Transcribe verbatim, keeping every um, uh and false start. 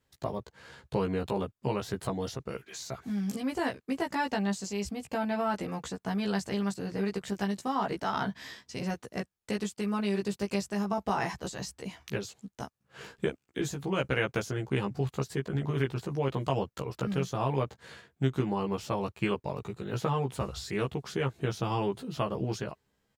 vastaavat toimijat ole, ole sit samoissa pöydissä. Mm. Ja mitä, mitä käytännössä siis, mitkä on ne vaatimukset tai millaista ilmastotyötä yritykseltä nyt vaaditaan? Siis että et tietysti moni yritys tekee sitä ihan vapaaehtoisesti. Yes. Mutta ja se tulee periaatteessa niin kuin ihan puhtaasti siitä niin kuin yritysten voiton tavoittelusta, että mm. jos sä haluat nykymaailmassa olla kilpailukykyinen, jos sä haluat saada sijoituksia, jos sä haluat saada uusia